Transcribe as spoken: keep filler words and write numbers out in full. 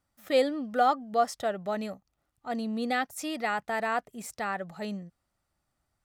Film blockbuster बन्यो अनि Meenakshi रातारात star भइन्।